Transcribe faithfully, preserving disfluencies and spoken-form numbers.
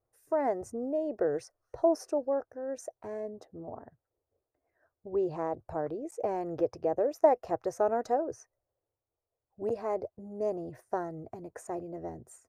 friends, neighbors, postal workers, and more. We had parties and get-togethers that kept us on our toes. We had many fun and exciting events.